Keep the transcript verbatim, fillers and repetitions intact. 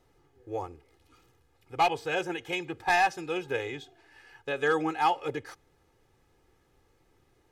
one. The Bible says, and it came to pass in those days that there went out a decree